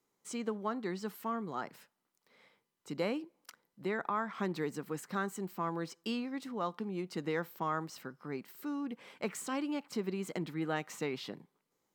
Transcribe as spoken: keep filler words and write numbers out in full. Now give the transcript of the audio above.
see the wonders of farm life. Today, there are hundreds of Wisconsin farmers eager to welcome you to their farms for great food, exciting activities, and relaxation.